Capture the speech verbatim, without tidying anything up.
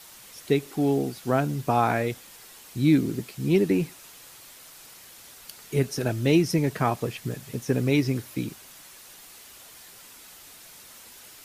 stake pools run by you, the community. It's an amazing accomplishment. It's an amazing feat.